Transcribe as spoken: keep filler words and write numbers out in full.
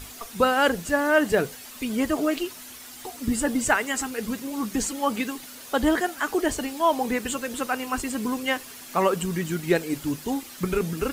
Akbar, Jal, Jal. Piye tuh kowe iki? Kok bisa-bisanya sampai duitmu ludes semua gitu? Padahal kan aku udah sering ngomong di episode-episode animasi sebelumnya kalau judi-judian itu tuh bener-bener